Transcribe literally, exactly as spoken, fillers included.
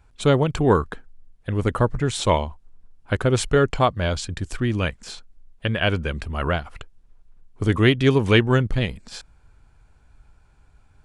So I went to work, and with a carpenter's saw, I cut a spare topmast into three lengths, and added them to my raft, with a great deal of labor and pains.